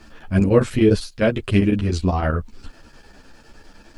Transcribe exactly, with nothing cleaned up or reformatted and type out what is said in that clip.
and Orpheus dedicated his lyre